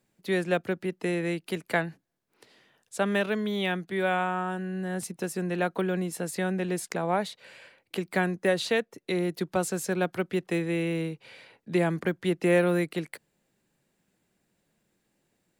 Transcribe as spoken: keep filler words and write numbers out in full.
tu es la propiété de quelqu'un. Ça me remet un peu à une situation de la colonisation, de l'esclavage. Quelqu'un t'achète et tu passes à ser la propiété de, de un propriétaire ou de quelqu'un.